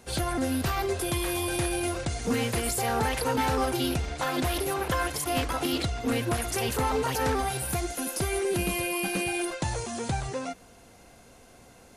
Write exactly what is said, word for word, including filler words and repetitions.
Surely and do. With this electro melody, I make your heart skip a beat. With left take from my toys sent it to you.